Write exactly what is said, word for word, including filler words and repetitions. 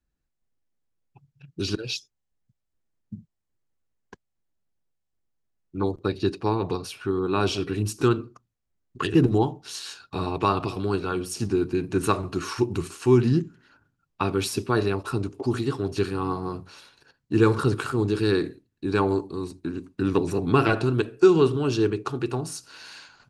Je l'ai ach Non, t'inquiète pas, parce que là, j'ai Brimstone près de moi. Euh, bah, apparemment, il a aussi des, des- des armes de, fo- de folie. Ah, bah, je sais pas, il est en train de courir, on dirait un... Il est en train de courir, on dirait... Il est, en- il est dans un marathon, mais heureusement, j'ai mes compétences.